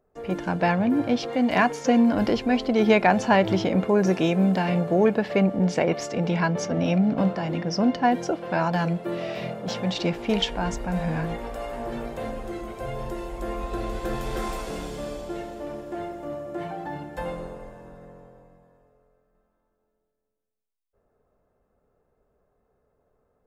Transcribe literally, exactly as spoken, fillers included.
Petra Barron, ich bin Ärztin und ich möchte dir hier ganzheitliche Impulse geben, dein Wohlbefinden selbst in die Hand zu nehmen und deine Gesundheit zu fördern. Ich wünsche dir viel Spaß beim Hören.